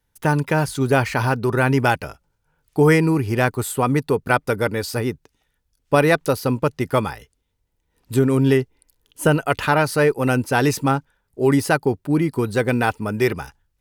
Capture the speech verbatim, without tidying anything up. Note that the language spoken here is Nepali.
स्थानका सुजा शाह दुर्रानीबाट कोह-ए-नूर हिराको स्वामित्व प्राप्त गर्नेसहित पर्याप्त सम्पत्ति कमाए, जुन उनले सन् अठार सय उनन्चालिसमा ओडिसाको पुरीको जगन्नाथ मन्दिरमा